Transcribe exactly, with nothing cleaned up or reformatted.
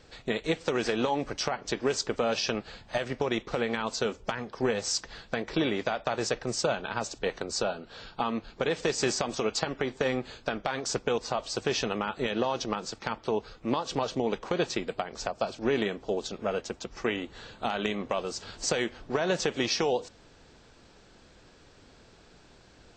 You know, if there is a long, protracted risk aversion, everybody pulling out of bank risk, then clearly that, that is a concern. It has to be a concern. Um, but if this is some sort of temporary thing, then banks have built up sufficient amount, you know, large amounts of capital, much, much more liquidity the banks have. That's really important relative to pre-Lehman uh, Brothers. So relatively short.